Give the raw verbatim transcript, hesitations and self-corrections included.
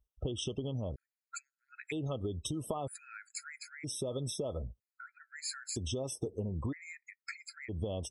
Pay shipping and handling. eight hundred, two five five, three three seven seven. Suggests that an ingredient in P three Advanced